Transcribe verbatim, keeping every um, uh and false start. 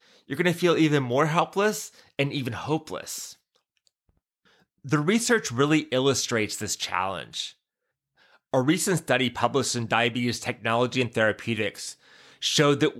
you're going to feel even more helpless and even hopeless. The research really illustrates this challenge. A recent study published in Diabetes Technology and Therapeutics showed that